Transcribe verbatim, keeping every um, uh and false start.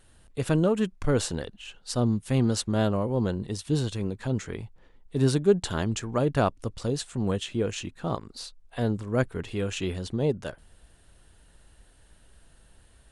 If a noted personage, some famous man or woman, is visiting the country, it is a good time to write up the place from which he or she comes, and the record he or she has made there.